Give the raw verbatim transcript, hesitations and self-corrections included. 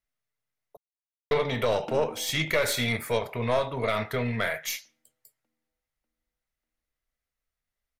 Giorni dopo, Sika si infortunò durante un match.